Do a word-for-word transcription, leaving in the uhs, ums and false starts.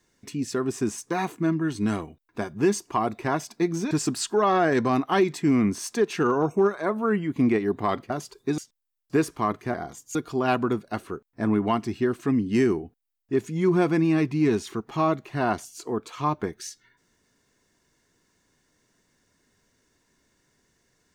T Services staff members know that this podcast exists. To subscribe on iTunes, Stitcher, or wherever you can get your podcast is this podcast. It's a collaborative effort, and we want to hear from you. If you have any ideas for podcasts or topics,